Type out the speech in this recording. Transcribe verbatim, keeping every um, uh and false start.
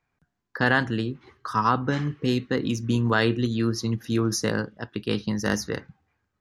Currently, carbon paper is being widely used in fuel cell applications as well.